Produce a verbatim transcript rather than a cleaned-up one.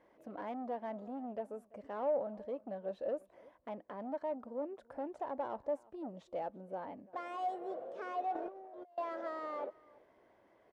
zum einen daran liegen, dass es grau und regnerisch ist. Ein anderer Grund könnte aber auch das Bienensterben sein. Weil sie keine Blumen mehr hat.